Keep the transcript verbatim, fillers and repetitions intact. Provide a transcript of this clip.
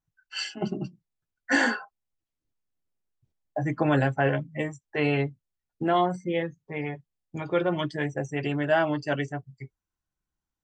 Así como la Faro. Este, no, sí, este, me acuerdo mucho de esa serie, me daba mucha risa porque